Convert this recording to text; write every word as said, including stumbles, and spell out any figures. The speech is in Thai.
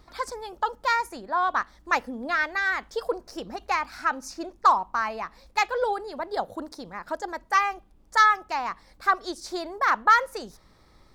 ถ้าฉันยังต้องแก้สี่รอบอะหมายถึงงานหน้าที่คุณขิมให้แกทำชิ้นต่อไปอะแกก็รู้นี่ว่าเดี๋ยวคุณขิมอะเขาจะมาแจ้งจ้างแกทำอีกชิ้นแบบบ้านสี่